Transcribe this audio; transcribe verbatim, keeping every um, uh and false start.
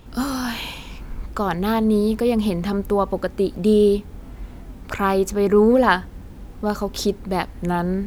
เอ้ยก่อนหน้านี้ก็ยังเห็นทำตัวปกติดีใครจะไปรู้ล่ะว่าเขาคิดแบบนั้น